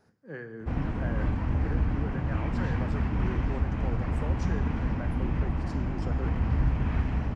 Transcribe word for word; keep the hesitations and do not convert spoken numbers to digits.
øh, af, ud af den her aftale, og så kunne undersproget fortsætte, men man fra ukrainsk side så havde